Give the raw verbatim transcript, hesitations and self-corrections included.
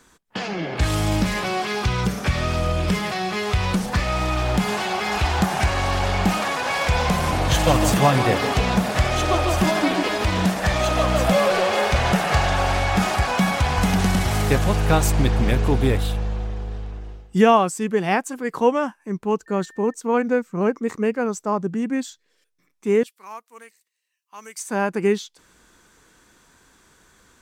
Sportsfreunde. Der Podcast mit Mirko Birch. Ja, Sibyl, herzlich willkommen im Podcast Sportsfreunde. Freut mich mega, dass du da dabei bist. Die erste Frage, die ich amigs äh, der Gäste